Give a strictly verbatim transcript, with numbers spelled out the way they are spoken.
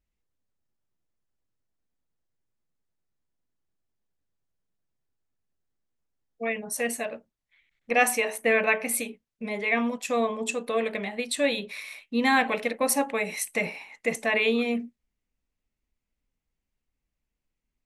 Bueno, César, gracias, de verdad que sí. Me llega mucho, mucho todo lo que me has dicho y, y nada, cualquier cosa, pues te, te estaré